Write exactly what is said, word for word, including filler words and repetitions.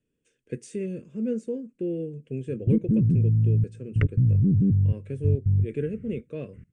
배치하면서 또 동시에 먹을 것 같은 것도 배치하면 좋겠다. 아 계속 얘기를 해 보니까